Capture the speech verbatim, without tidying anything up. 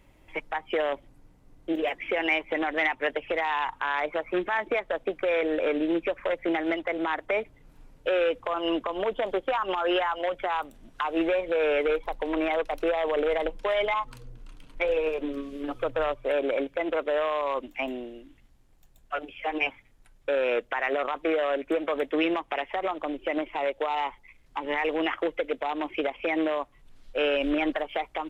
espacios y acciones en orden a proteger a, a esas infancias, así que el, el inicio fue finalmente el martes, eh, con, con mucho entusiasmo, había mucha avidez de, de esa comunidad educativa de volver a la escuela. Eh, nosotros, el, el centro quedó en condiciones, eh, para lo rápido el tiempo que tuvimos para hacerlo, en condiciones adecuadas, hacer algún ajuste que podamos ir haciendo eh, mientras ya están